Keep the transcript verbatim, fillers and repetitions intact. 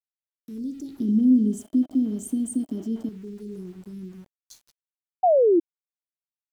Anita Among ni spika wa sasa katika bunge la Uganda.